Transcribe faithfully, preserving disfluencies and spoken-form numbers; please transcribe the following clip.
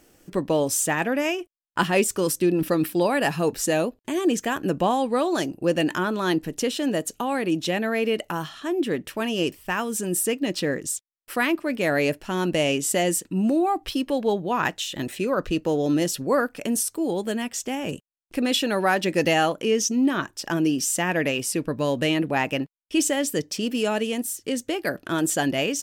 Super Bowl Saturday? A high school student from Florida hopes so, and he's gotten the ball rolling with an online petition that's already generated one hundred twenty-eight thousand signatures. Frank Regari of Palm Bay says more people will watch and fewer people will miss work and school the next day. Commissioner Roger Goodell is not on the Saturday Super Bowl bandwagon. He says the T V audience is bigger on Sundays,